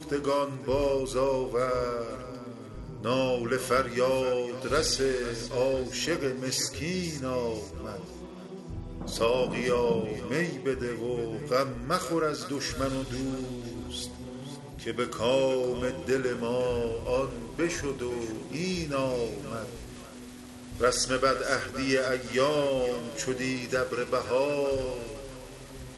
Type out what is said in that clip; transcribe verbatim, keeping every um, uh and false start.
گفتگان باز آورد ناله فریاد رس عاشق مسکین آمد. ساقیا می بده و غم مخور از دشمن و دوست که به کام دل ما آن بشد و این آمد. رسم بدعهدی ایام چو دید ابر بهار